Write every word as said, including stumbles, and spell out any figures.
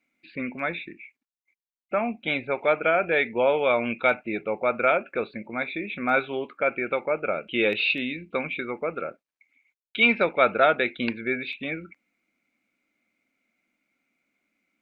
cinco mais x. Então, quinze ao quadrado é igual a um cateto ao quadrado, que é o cinco mais x, mais o outro cateto ao quadrado, que é x, então x ao quadrado. quinze ao quadrado é quinze vezes quinze,